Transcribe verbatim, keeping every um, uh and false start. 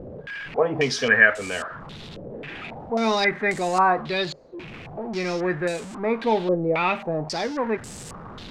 What do you think is going to happen there? Well, I think a lot does, you know, with the makeover in the offense, I really